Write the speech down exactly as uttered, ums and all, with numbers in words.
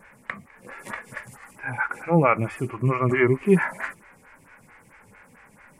Так, ну ладно, все, тут нужно две руки.